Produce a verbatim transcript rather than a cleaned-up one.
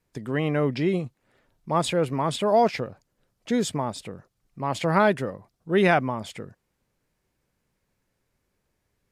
The Green O G, Monster has Monster Ultra, Juice Monster, Monster Hydro, Rehab Monster.